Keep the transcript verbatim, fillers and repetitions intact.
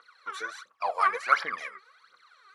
Muss es auch eine Flasche nehmen?